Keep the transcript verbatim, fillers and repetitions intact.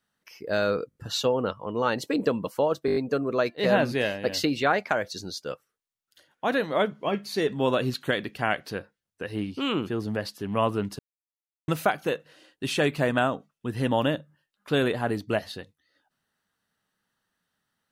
uh, persona online. It's been done before. It's been done with like, it um, has, yeah, like yeah. C G I characters and stuff. I don't. I, I'd see it more like he's created a character that he mm. feels invested in, rather than to... the fact that the show came out with him on it. Clearly, it had his blessing.